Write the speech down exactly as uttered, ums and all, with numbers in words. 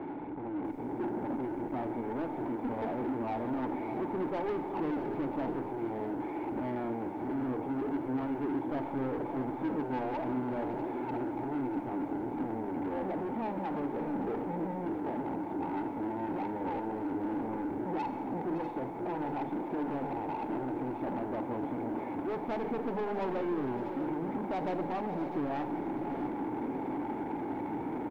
It's always great to catch up with you, and you know, if you, if you want to get your stuff for, for the Super Bowl, I mean, uh, I'm telling you something, it's really good. Let me tell you how those are good. Yes, delicious. Oh my gosh, it's so good. I'm going to finish up my buffalo chicken. We'll try to cook a little more regularly. You can stop by the pharmacy too, huh?